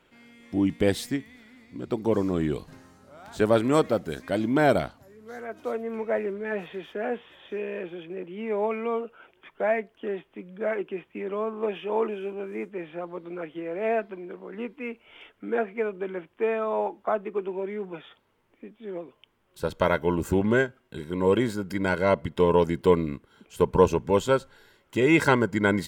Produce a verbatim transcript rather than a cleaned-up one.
που υπέστη με τον κορονοϊό. Σεβασμιότατε, καλημέρα. Καλημέρα Τόνι μου, καλημέρα σε εσάς, στο συνεργείο όλο, Sky και, στην, και στη Ρόδο, σε όλους τους οδοδίτες, από τον αρχιερέα, τον Μητροπολίτη, μέχρι και τον τελευταίο κάτοικο του χωριού μας. Σας παρακολουθούμε, γνωρίζετε την αγάπη των Ροδιτών στο πρόσωπό σας και είχαμε την